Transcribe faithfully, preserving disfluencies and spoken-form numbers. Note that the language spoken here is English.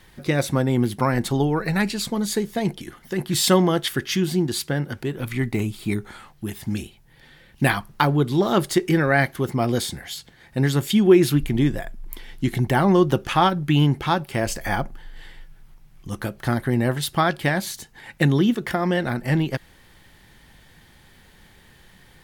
Yes, my name is Brian Tallur, and I just want to say thank you. Thank you so much for choosing to spend a bit of your day here with me. Now, I would love to interact with my listeners, and there's a few ways we can do that. You can download the Podbean podcast app, look up Conquering Everest Podcast, and leave a comment on any episode.